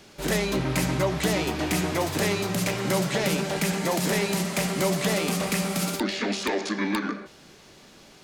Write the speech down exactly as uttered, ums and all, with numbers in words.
Pain, no gain, no pain, no gain, no pain, no gain. Push yourself to the limit.